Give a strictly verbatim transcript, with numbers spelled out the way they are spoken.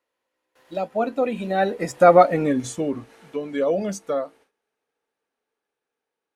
La puerta original estaba en el sur, donde aún está.